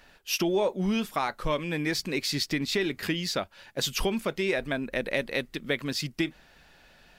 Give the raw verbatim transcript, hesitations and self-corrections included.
store udefra kommende, næsten eksistentielle kriser, altså trumfer det, at man, at, at, at hvad kan man sige, det